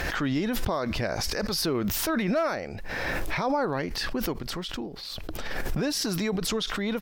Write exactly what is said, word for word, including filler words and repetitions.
Creative Podcast, episode thirty-nine, How I Write with Open Source Tools. This is the Open Source Creative